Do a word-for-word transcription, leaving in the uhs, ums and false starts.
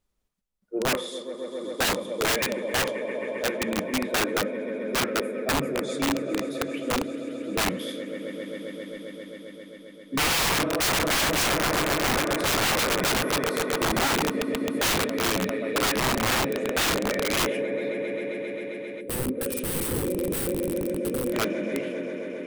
Worse, because of where education has been increased as a result of unforeseen and exceptional events.